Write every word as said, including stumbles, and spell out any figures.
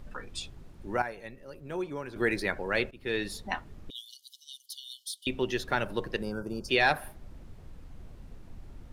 fruit. Right, and like, know what you own is a great example, right? Because yeah. people just kind of look at the name of an E T F